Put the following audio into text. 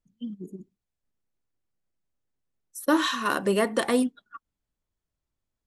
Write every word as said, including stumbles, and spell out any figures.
صح بجد، ايوه.